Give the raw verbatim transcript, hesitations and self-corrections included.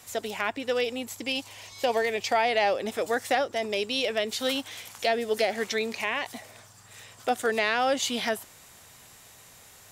still be happy the way it needs to be. So we're going to try it out, and if it works out, then maybe eventually Gabby will get her dream cat. But for now, she has